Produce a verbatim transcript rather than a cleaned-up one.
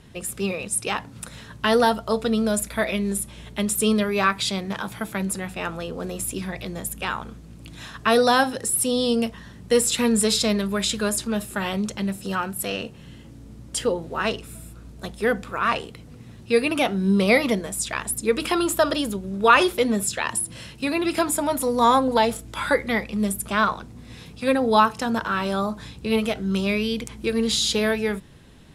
experienced yet. I love opening those curtains and seeing the reaction of her friends and her family when they see her in this gown. I love seeing this transition of where she goes from a friend and a fiance to a wife. Like, you're a bride. You're gonna get married in this dress. You're becoming somebody's wife in this dress. You're gonna become someone's long life partner in this gown. You're gonna walk down the aisle. You're gonna get married. You're gonna share your